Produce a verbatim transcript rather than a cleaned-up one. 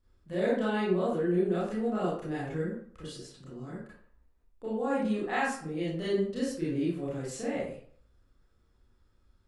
Their dying mother knew nothing about the matter, persisted the lark. But why do you ask me and then disbelieve what I say?